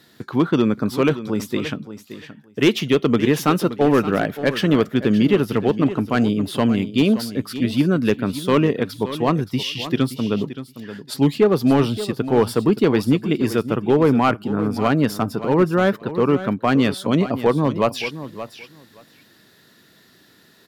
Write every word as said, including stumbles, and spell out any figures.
к выходу на консолях PlayStation. Речь идет об игре Sunset Overdrive, экшене в открытом мире, разработанном компанией Insomniac Games эксклюзивно для консоли Xbox One в две тысячи четырнадцатом году. Слухи о возможности такого события возникли из-за торговой марки на название Sunset Overdrive, которую компания Sony оформила двадцать